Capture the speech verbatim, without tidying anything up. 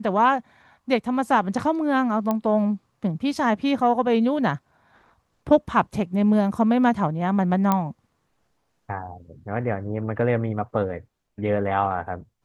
แต่ว่าเด็กธรรมศาสตร์มันจะเข้าเมืองเอาตรงๆถึงพี่ชายพี่เขาก็ไปนู่นน่ะพวกผับเทคในเมืองเขาไม่มาแถวเนี้ยมันบ้านนอกใช่แต่ว่าเดี๋ยวนี้มันก็เริ่มมีมาเปิดเยอะแล้วอะครับ